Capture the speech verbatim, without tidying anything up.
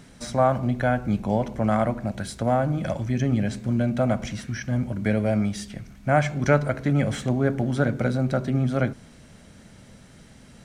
zaslán unikátní kód pro nárok na testování a ověření respondenta na příslušném odběrovém místě. Náš úřad aktivně oslovuje pouze reprezentativní vzorek